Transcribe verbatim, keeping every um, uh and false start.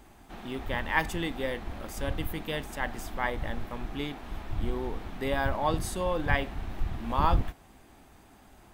You can actually get a certificate satisfied and complete. You they are also like marked